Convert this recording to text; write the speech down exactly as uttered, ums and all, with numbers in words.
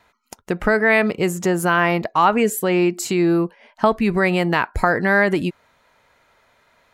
The program is designed, obviously, to help you bring in that partner that you